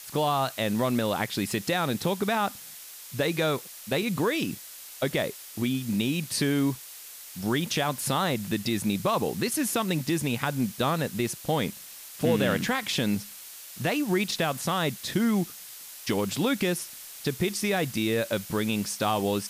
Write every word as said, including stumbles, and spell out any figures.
Sklar and Ron Miller actually sit down and talk about, they go, they agree. Okay, we need to reach outside the Disney bubble. This is something Disney hadn't done at this point for mm. their attractions. They reached outside to George Lucas to pitch the idea of bringing Star Wars